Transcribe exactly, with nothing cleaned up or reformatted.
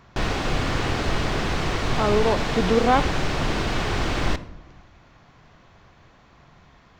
Алло, ты дурак?